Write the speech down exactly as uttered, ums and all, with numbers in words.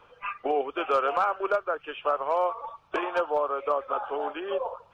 به عهده داره. معمولا در کشورها بین واردات و تولید